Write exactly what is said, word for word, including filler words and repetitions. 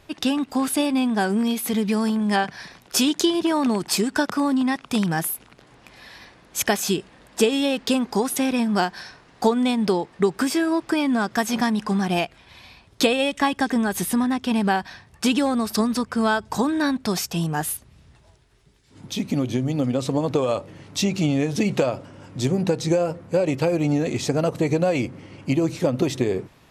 県厚生年が運営する病院が地域医療の中核を担っています。しかし ジェイエー 県厚生連は今年度ろくじゅうおくえんの赤字が見込まれ、経営改革が進まなければ事業の存続は困難としています。地域の住民の皆様方は地域に根付いた自分たちがやはり頼りにしていかなくてはいけない医療機関として